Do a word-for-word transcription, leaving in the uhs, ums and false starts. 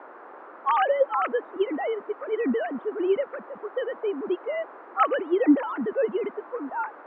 ஆறு ஆகஸ்ட் இரண்டாயிரத்தி பனிரெண்டு அன்று வெளியிடப்பட்ட புத்தகத்தை முடிக்க அவர் இரண்டு ஆண்டுகள் எடுத்துக் கொண்டார்.